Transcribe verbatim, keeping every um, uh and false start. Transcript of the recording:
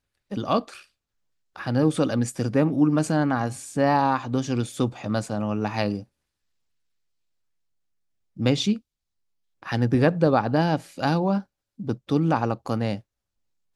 القطر هنوصل امستردام قول مثلا على الساعة حداشر الصبح مثلا ولا حاجة. ماشي. هنتغدى بعدها في قهوة بتطل على القناة.